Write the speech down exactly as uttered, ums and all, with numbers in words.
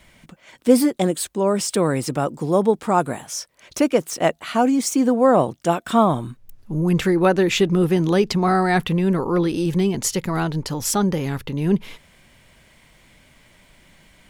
Visit and explore stories about global progress. Tickets at how do you see the world dot com. Wintry weather should move in late tomorrow afternoon or early evening and stick around until Sunday afternoon.